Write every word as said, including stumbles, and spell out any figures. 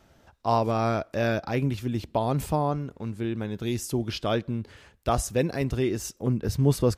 Aber äh, eigentlich will ich Bahn fahren und will meine Drehs so gestalten, dass, wenn ein Dreh ist und es muss was